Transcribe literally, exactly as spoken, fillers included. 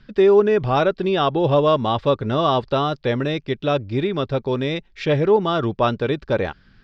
તેઓને ભારતની આબોહવા માફક ન આવતાં તેમણે કેટલાક ગિરિમથકોને શહેરોમાં રૂપાંતરિત કર્યાં.